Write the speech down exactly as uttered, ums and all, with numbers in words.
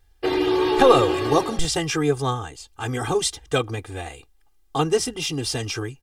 Hello, and welcome to Century of Lies. I'm your host, Doug McVeigh. On this edition of Century,